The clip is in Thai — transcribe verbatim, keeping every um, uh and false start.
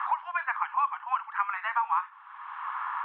คุณพูดเป็นแต่ขอโทษขอโทษคุณทำอะไรได้บ้างวะ